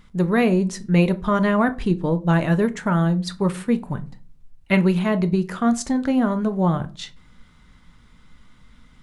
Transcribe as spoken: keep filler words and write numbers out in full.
The raids made upon our people by other tribes were frequent, and we had to be constantly on the watch.